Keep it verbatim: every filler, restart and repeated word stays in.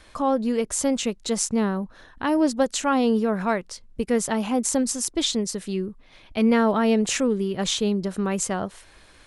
called you eccentric just now, I was but trying your heart, because I had some suspicions of you, and now I am truly ashamed of myself."